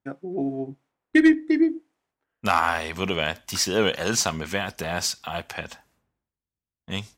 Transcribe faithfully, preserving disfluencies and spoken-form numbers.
Ja, oh. Bip, bip, bip, bip. Nej, ved du hvad? De sidder jo alle sammen med hver deres iPad. Ikke?